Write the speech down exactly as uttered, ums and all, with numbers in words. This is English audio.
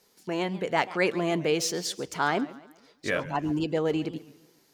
land, that great land basis with time. So yeah. having the ability to be